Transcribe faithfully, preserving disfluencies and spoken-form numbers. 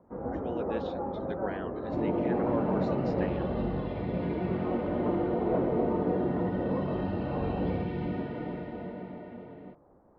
Virtual addition to the ground is the Ann-Arborson stand.